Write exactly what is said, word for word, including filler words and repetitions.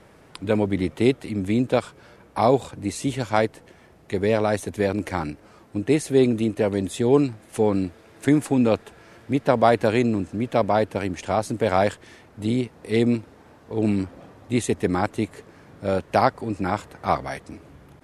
der Mobilität im Winter auch die Sicherheit gewährleistet werden kann. Und deswegen die Intervention von fünfhundert Mitarbeiterinnen und Mitarbeitern im Straßenbereich, die eben um diese Thematik äh, Tag und Nacht arbeiten.